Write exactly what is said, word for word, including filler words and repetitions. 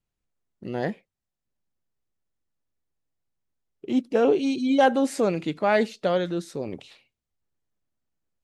né? Então, e, e a do Sonic? Qual é a história do Sonic?